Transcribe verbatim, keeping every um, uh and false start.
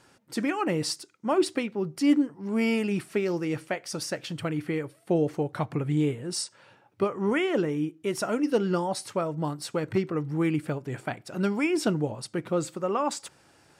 To be honest, most people didn't really feel the effects of Section twenty-four for a couple of years. But really, it's only the last twelve months where people have really felt the effect. And the reason was because for the last